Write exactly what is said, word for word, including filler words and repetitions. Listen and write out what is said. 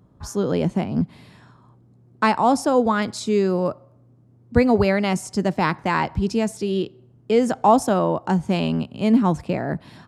absolutely a thing. I also want to bring awareness to the fact that P T S D is also a thing in healthcare.